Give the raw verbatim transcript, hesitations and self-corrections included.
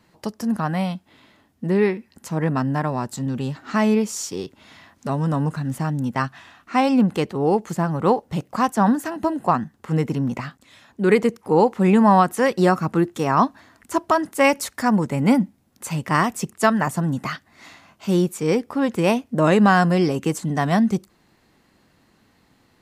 어떻든 간에 늘 저를 만나러 와준 우리 하일씨 너무너무 감사합니다. 하일님께도 부상으로 백화점 상품권 보내드립니다. 노래 듣고 볼륨 어워즈 이어가 볼게요. 첫 번째 축하 무대는 제가 직접 나섭니다. 헤이즈 콜드의 너의 마음을 내게 준다면 듣